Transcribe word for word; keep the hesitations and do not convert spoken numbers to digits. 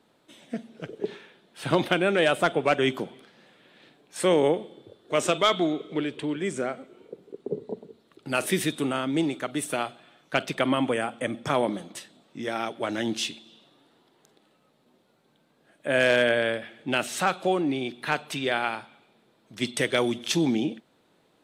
So maneno ya sako bado iko. So kwa sababu mlituuliza, na sisi tunaamini kabisa katika mambo ya empowerment ya wananchi. E, na sako ni kati ya vitega uchumi